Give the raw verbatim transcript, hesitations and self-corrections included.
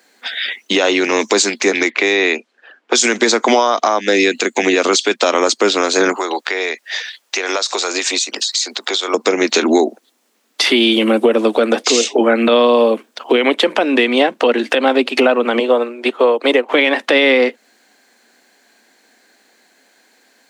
Y ahí uno pues entiende que, pues uno empieza como a, a medio, entre comillas, respetar a las personas en el juego que tienen las cosas difíciles. Y siento que eso lo permite el WoW. Sí, yo me acuerdo cuando estuve jugando, jugué mucho en pandemia por el tema de que, claro, un amigo dijo, miren, jueguen este